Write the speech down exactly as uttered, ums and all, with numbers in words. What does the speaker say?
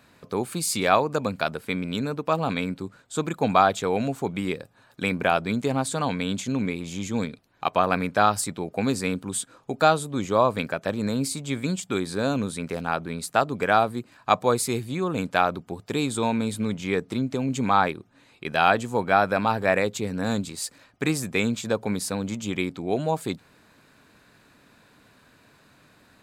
Nota oficial da bancada feminina do Parlamento sobre combate à homofobia, lembrado internacionalmente no mês de junho. A parlamentar citou como exemplos o caso do jovem catarinense de vinte e dois anos internado em estado grave após ser violentado por três homens no dia trinta e um de maio, e da advogada Margarete Hernandes, presidente da Comissão de Direito Homoafetivo.